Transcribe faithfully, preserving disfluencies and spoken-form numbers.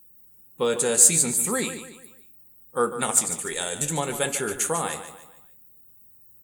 But uh, Season three, or not Season three, uh, Digimon Adventure Tri,